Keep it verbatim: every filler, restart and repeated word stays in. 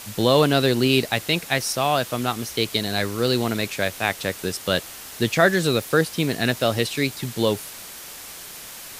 blow another lead. I think I saw, if I'm not mistaken, and I really want to make sure I fact check this, but the Chargers are the first team in N F L history to blow